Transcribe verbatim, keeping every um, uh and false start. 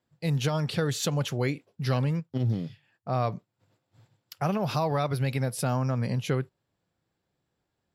and John carries so much weight drumming. Mm-hmm. Uh, I don't know how Rob is making that sound on the intro.